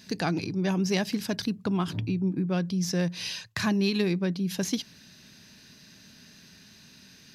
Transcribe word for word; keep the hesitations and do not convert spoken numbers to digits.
gegangen eben. Wir haben sehr viel Vertrieb gemacht eben über diese Kanäle, über die Versicherung.